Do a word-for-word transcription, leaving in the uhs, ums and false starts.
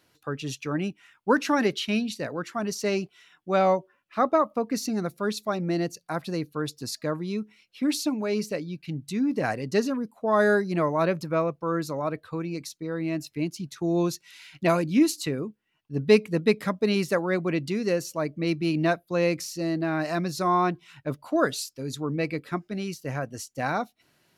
purchase journey. We're trying to change that. We're trying to say, well, how about focusing on the first five minutes after they first discover you? Here's some ways that you can do that. It doesn't require, you know, a lot of developers, a lot of coding experience, fancy tools. Now, it used to. The big the big companies that were able to do this, like maybe Netflix and uh, Amazon, of course, those were mega companies. They had the staff.